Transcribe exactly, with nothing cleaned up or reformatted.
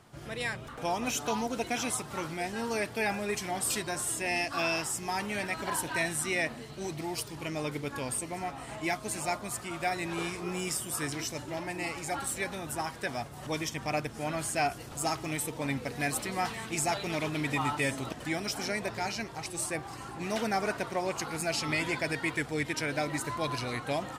Marijan. Pa ono što mogu da kažem da se promenilo je, to je moj ličan osjećaj da se uh, smanjuje neka vrsta tenzije u društvu prema L G B T osobama, iako se zakonski i dalje ni, nisu se izvršile promene i zato su jedan od zahteva godišnje parade ponosa zakon o istopolnim partnerstvima i zakon o rodnom identitetu. I ono što želim da kažem, a što se mnogo navrata provlače kroz naše medije kada pitaju političare da li biste podržali to,